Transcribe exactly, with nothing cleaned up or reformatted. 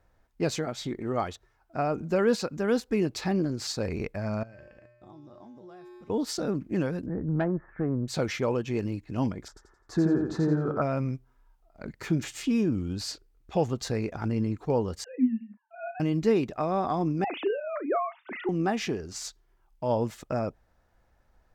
Yes, you're absolutely right. Uh, there is there has been a tendency uh, on the on the left, but also you know in mainstream sociology and economics to to um, confuse poverty and inequality. And indeed, our, our measures of uh,